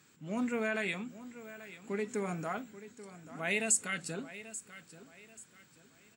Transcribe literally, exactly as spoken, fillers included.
மூன்று வேளையும் மூன்று வேளையும் குடித்து வந்தால் குடித்து வந்தால் வைரஸ் காய்ச்சல் வைரஸ் காய்ச்சல் வைரஸ் காய்ச்சல்